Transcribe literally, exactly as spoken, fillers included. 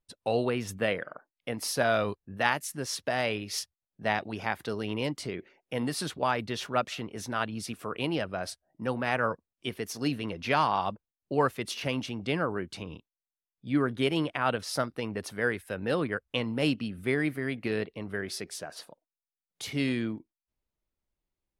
It's always there. And so that's the space that we have to lean into. And this is why disruption is not easy for any of us, no matter if it's leaving a job or if it's changing dinner routine. You are getting out of something that's very familiar and may be very, very good and very successful to